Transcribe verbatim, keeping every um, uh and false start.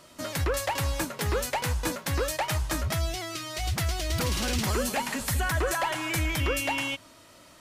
तोहर मंडक सजाई